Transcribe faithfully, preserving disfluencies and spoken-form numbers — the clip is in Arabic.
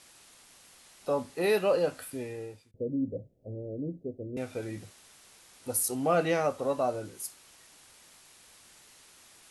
طب ايه رأيك في في فريدة؟ انا نفسي اسميها فريدة، بس امها ليها اعتراض على الاسم.